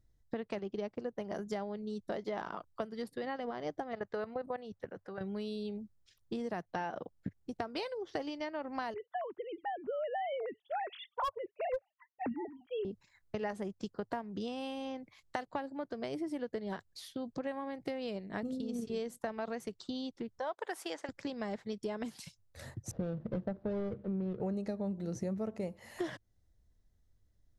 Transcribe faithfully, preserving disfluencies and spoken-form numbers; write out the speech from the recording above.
Pero qué alegría que lo tengas ya bonito allá. Cuando yo estuve en Alemania también lo tuve muy bonito, lo tuve muy hidratado. Y también usé línea normal. Y el aceitico también, tal cual como tú me dices, y lo tenía supremamente bien. Aquí sí Sí. está más resequito y todo, pero sí es el clima, definitivamente. Sí, esa fue mi única conclusión porque